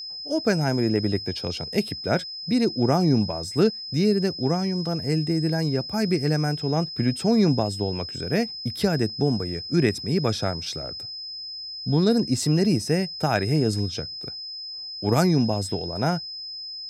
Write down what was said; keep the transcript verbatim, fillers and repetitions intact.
Oppenheimer ile birlikte çalışan ekipler, biri uranyum bazlı, diğeri de uranyumdan elde edilen yapay bir element olan plütonyum bazlı olmak üzere iki adet bombayı üretmeyi başarmışlardı. Bunların isimleri ise tarihe yazılacaktı. Uranyum bazlı olana